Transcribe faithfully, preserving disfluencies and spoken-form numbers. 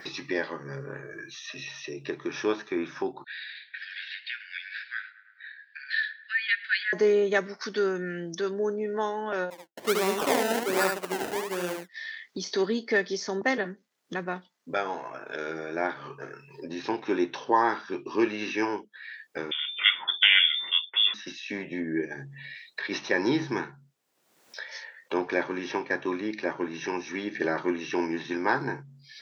C'est super, heu, c'est c'est quelque chose qu'il faut que Il y a des il y a beaucoup de, mmh, de monuments, heu, historiques, heu, qui sont belles, là-bas. ben, heu, la re disons que les trois re religions, heu, issues du, heu, christianisme, donc la religion catholique, la religion juive et la religion musulmane.